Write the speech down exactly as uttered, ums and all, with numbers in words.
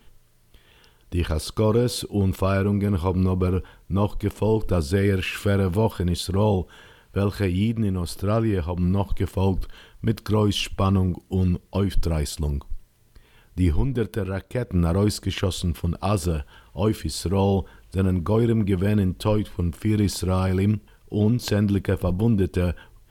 Die Chaskores und Feierungen haben aber noch gefolgt, eine sehr schwere Woche in Israel, welche Jiden in Australien haben noch gefolgt mit großer Spannung und Aufdreißlung. Die hunderte Raketen herausgeschossen von Gaza auf Israel sind ein geurem Gewinn in Tod von vier Israelim und sämtliche Verwundete